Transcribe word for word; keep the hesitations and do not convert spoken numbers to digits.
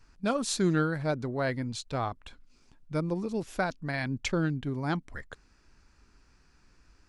No sooner had the wagon stopped than the little fat man turned to Lampwick.